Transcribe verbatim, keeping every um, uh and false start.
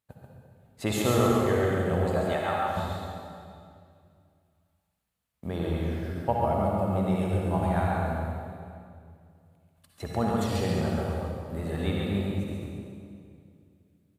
C'est sûr qu'il y a une hausse de la violence. Mais je n'ai pas peur de me promener des rues de Montréal. C'est pas le sujet de ma Désolé,